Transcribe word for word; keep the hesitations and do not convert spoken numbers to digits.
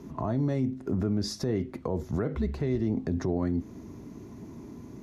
I made the mistake of replicating a drawing